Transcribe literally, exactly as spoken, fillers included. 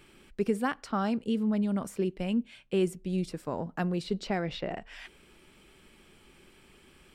Because that time, even when you're not sleeping, is beautiful and we should cherish it.